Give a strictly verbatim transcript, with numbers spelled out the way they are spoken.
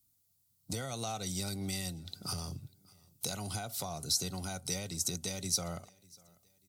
there are a lot of young men um, that don't have fathers. They don't have daddies. Their daddies are